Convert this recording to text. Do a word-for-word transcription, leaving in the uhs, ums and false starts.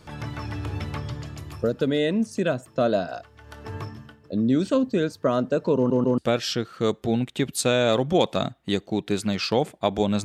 ප්‍රථමයෙන් සිරස්තල. New South Wales प्रांत कोरोना перших пунктів це робота, яку ти знайшов або не